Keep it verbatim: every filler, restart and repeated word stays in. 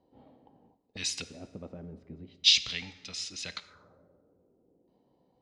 Ist das Erste, was einem ins Gesicht springt, das ist ja